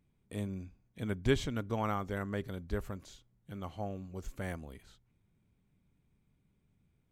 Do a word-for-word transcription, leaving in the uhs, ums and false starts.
in in addition to going out there and making a difference in the home with families.